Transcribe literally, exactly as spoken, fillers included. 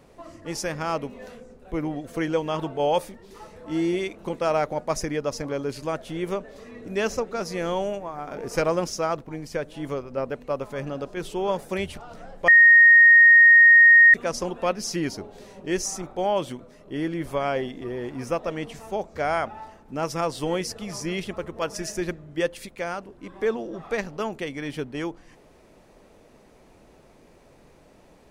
encerrado pelo Frei Leonardo Boff, e contará com a parceria da Assembleia Legislativa. E nessa ocasião será lançado, por iniciativa da deputada Fernanda Pessoa, a Frente para a Edificação do Padre Cícero. Esse simpósio ele vai é, exatamente focar nas razões que existem para que o Padre Cícero seja beatificado e pelo o perdão que a Igreja deu